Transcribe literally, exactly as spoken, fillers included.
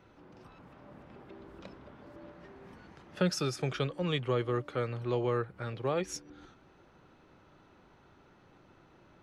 Thanks to this function, only driver can lower and rise.